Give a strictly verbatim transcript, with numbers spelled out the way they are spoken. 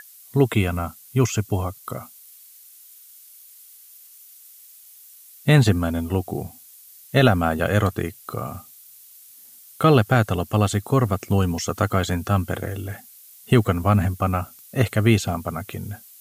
Lukijana Jussi Puhakkaa. Ensimmäinen luku. Elämää ja erotiikkaa. Kalle Päätalo palasi korvat luimussa takaisin Tampereelle, hiukan vanhempana, ehkä viisaampanakin,